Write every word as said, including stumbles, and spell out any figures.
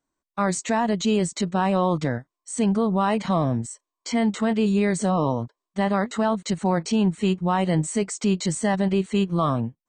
Our strategy is to buy older, single-wide homes, ten to twenty years old, that are twelve to fourteen feet wide and sixty to seventy feet long.